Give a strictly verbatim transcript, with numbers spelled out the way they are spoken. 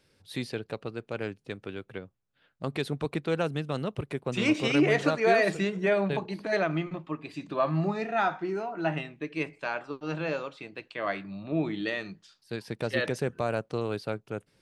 Sí, ser capaz de parar el tiempo, yo creo. Aunque es un poquito de las mismas, ¿no? Porque cuando Sí, uno corre sí, muy eso te iba a rápido, se- decir yo un se- poquito de la misma, porque si tú vas muy rápido, la gente que está a tu alrededor siente que va a ir muy lento, se, se casi que ¿cierto? separa todo, exacto.